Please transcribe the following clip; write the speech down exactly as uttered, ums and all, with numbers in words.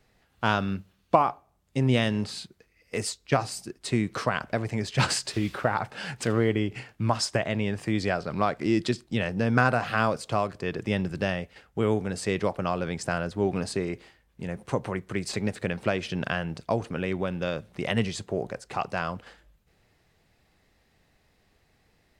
Um, but in the end, it's just too crap. Everything is just too crap to really muster any enthusiasm. Like, it just, you know, no matter how it's targeted, at the end of the day, we're all going to see a drop in our living standards. We're all going to see, you know, probably pretty significant inflation. And ultimately, when the, the energy support gets cut down,